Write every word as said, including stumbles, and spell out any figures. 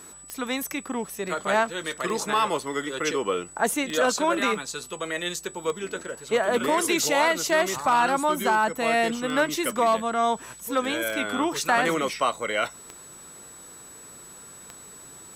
slovenski kruh, si rekel, ja? Kruh imamo, smo ga prej dobili. A si, ja, se verjamem, se zato pa meni niste povabili takrat. Ja, Kondi, še, še šparamo zate, nič izgovorov, slovenski kruh, štajerski. Poznanje v Pahoria.